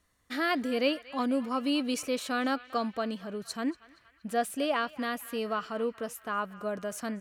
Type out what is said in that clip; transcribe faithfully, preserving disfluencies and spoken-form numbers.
यहाँ धेरै अनुभवी विश्लेषणक कम्पनीहरू छन् जसले आफ्ना सेवाहरू प्रस्ताव गर्दछन्।